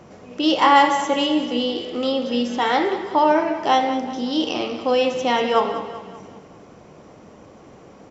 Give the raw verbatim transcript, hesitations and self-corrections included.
P. R. Srinivasan, Khor Ean Ghee and Koeh Sia Yong